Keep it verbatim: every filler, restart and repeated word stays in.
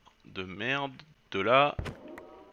de merde de là.